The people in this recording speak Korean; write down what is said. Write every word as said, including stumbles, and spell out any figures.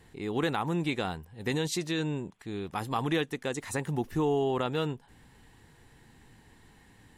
이 올해 남은 기간, 내년 시즌 그 마무리할 때까지 가장 큰 목표라면